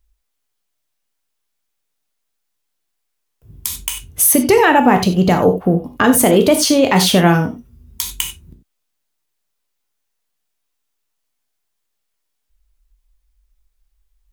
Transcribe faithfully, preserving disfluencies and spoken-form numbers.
Sittin a raba ta gida uku, amsar ita ce ashirin.